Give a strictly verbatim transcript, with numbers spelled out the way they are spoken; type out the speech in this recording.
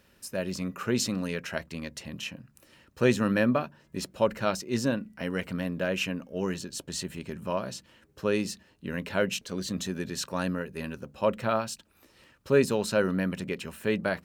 that is increasingly attracting attention. Please remember, this podcast isn't a recommendation or is it specific advice. Please, you're encouraged to listen to the disclaimer at the end of the podcast. Please also remember to get your feedback